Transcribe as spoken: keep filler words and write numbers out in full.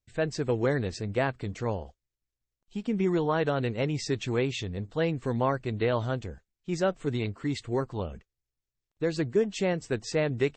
defensive awareness and gap control. He can be relied on in any situation, and playing for Mark and Dale Hunter, he's up for the increased workload. There's a good chance that Sam Dick